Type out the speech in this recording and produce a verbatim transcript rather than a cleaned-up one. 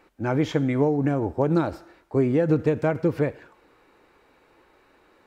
na višem nivou nego kod nas, koji jedu te tartufe